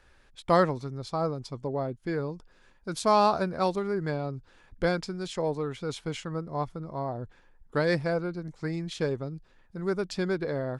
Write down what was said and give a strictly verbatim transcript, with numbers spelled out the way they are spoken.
startled in the silence of the wide field, and saw an elderly man, bent in the shoulders as fishermen often are, grey-headed and clean-shaven, and with a timid air,